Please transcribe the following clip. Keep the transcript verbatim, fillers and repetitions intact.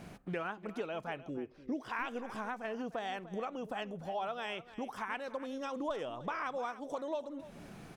เดี๋ยวนะมันเกี่ยวอะไรกับแฟนกูลูกค้าคือลูกค้าแฟนคือแฟนกูรับมือแฟนกูพอแล้วไงลูกค้าเนี่ยต้องมีเงาด้วยเหรอบ้าปะวะทุกคนทั้งโลกต้อง